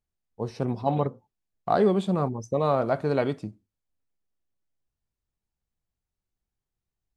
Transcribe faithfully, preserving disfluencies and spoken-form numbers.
وش المحمر. ايوه يا باشا، انا اصل انا الاكل ده لعبتي.